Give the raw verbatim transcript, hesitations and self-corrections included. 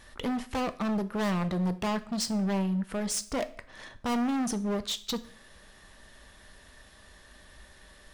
and felt on the ground in the darkness and rain for a stick by means of which to